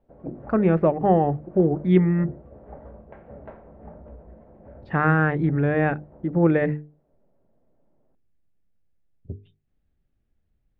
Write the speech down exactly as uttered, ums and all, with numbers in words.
ข้าวเหนียวสองห่อโอ้โหอิ่มใช่อิ่มเลยอ่ะพี่พูดเลย